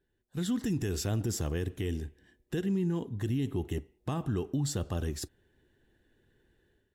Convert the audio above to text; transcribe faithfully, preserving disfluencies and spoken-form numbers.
Resulta interesante saber que el término griego que Pablo usa para expresar